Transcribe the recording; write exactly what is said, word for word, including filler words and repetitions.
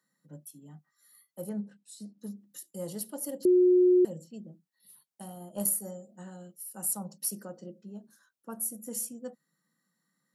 empatia, havendo, às vezes pode ser a pessoa de vida. Uh, essa uh, ação de psicoterapia pode ser exercida